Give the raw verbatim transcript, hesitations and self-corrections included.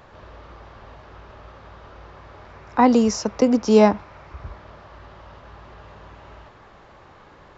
алиса ты где